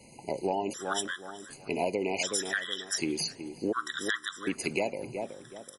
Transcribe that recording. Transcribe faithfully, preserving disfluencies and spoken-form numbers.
uh, law, law, law, and other nationalities work together. together, together.